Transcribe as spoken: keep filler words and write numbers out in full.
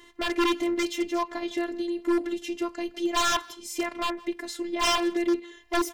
Margherita invece gioca ai giardini pubblici, gioca ai pirati, si arrampica sugli alberi, è